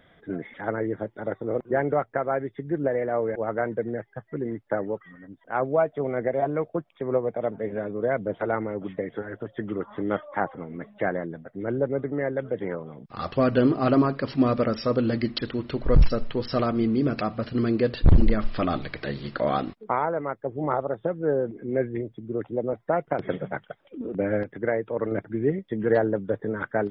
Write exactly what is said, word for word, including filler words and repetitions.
ትንሽ ጫና እየፈጠረ ስለሆነ ያንዱ አካባቢ ችግር ለሌላው ዋጋ እንደሚያስከፍል የሚታወቅ ነው። አዋጭው ነገር ያለው ቁጭ ብሎ በጠረጴዛ ዙሪያ በሰላማዊ ጉዳይ ተወያይቶ ችግሮችን መፍታት ነው መቻል ያለበት፣ መለመድም ያለበት ይሄው ነው። አቶ አደም ዓለም አቀፍ ማህበረሰብ ለግጭቱ ትኩረት ሰጥቶ ሰላም የሚመጣበትን መንገድ እንዲያፈላልግ ጠይቀዋል። ዓለም አቀፉ ማህበረሰብ እነዚህን ችግሮች ለመፍታት አልተንቀሳቀሰም። በትግራይ ጦርነት ጊዜ ችግር ያለበትን አካል